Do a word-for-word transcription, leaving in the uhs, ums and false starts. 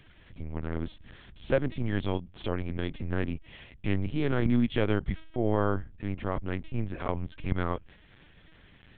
when I was seventeen years old, starting in nineteen ninety, and he and I knew each other before any Drop nineteen's albums came out.